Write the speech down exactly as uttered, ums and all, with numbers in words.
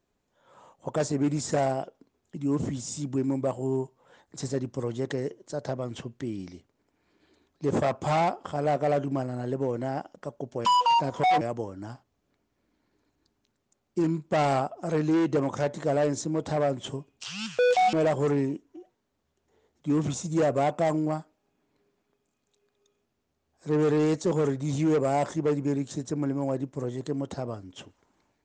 go ka sebedisa diofisi boemong ba go ntshetsa diporojeke tsa Thabantsho pele. Lefapha ga la ka la dumalana le bona ka kopo ya bona, empa re le Democratic Alliance mo Thabantsho mela gore diofisi di a baakangwa, re be re etse gore di hiwe baagi ba di berekisetse molemong wa diporojeke mo Thabantsho.